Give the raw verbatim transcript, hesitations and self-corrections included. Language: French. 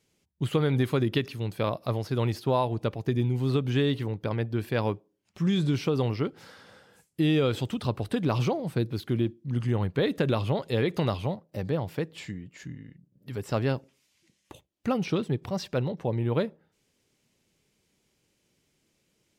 ou soit même des fois des quêtes qui vont te faire avancer dans l'histoire, ou t'apporter des nouveaux objets qui vont te permettre de faire plus de choses dans le jeu, et euh, surtout te rapporter de l'argent en fait, parce que les, le client il paye, t'as de l'argent, et avec ton argent, eh ben en fait, tu, tu, il va te servir pour plein de choses, mais principalement pour améliorer